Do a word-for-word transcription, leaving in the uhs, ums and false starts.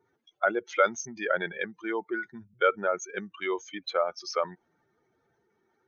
Alle Pflanzen, die einen Embryo bilden, werden als Embryophyta zusammengesetzt.